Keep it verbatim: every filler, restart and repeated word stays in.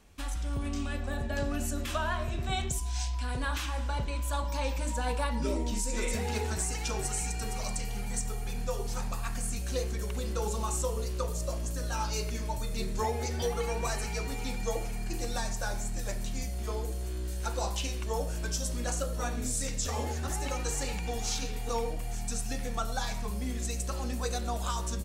Mastering my craft, I will survive it. Kinda hard, but it's okay, cause I got no music. Look, you see different situations, the system's gotta take your risk for bingo. Trap, but I can see clear through the windows of my soul, it don't stop. We're still out here doing what we did, bro. Bit older and wiser, yeah, we did, bro. Picking lifestyle, you're still a kid, yo. I got a kid, bro, and trust me, that's a brand new sit, yo. I'm still on the same bullshit, though. Just living my life, and music's the only way I know how to